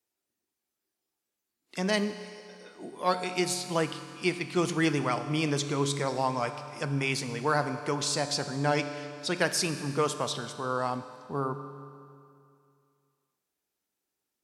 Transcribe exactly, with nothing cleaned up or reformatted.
And then it's like, if it goes really well, me and this ghost get along like amazingly. We're having ghost sex every night. It's like that scene from Ghostbusters where um, we're